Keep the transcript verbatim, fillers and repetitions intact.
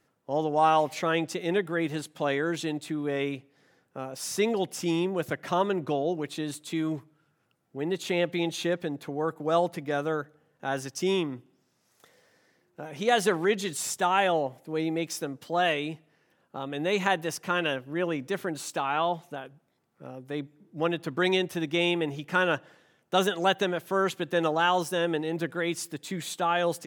all the while trying to integrate his players into a uh, single team with a common goal, which is to win the championship and to work well together as a team. Uh, he has a rigid style, the way he makes them play, um, and they had this kind of really different style that uh, they wanted to bring into the game, and he kind of doesn't let them at first, but then allows them and integrates the two styles